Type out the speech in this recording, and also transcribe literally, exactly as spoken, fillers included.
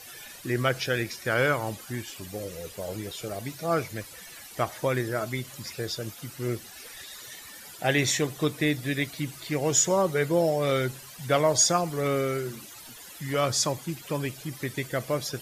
les matchs à l'extérieur. En plus, bon, on va pas revenir sur l'arbitrage, mais parfois les arbitres qui se laissent un petit peu aller sur le côté de l'équipe qui reçoit. Mais bon, euh, dans l'ensemble, euh, tu as senti que ton équipe était capable cette